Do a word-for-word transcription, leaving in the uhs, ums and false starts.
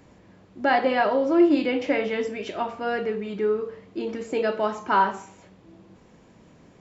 but there are also hidden treasures which offer the window into Singapore's past